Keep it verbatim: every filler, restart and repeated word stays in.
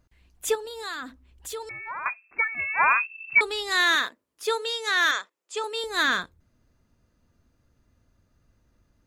救命啊！救命！救命啊！救命啊！救命啊！